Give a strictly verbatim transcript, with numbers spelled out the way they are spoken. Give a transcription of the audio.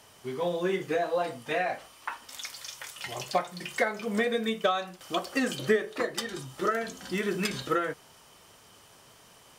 We're gonna leave that like that. Maar pak die kanker midden niet dan. Wat is dit? Kijk, hier is bruin, hier is niet bruin.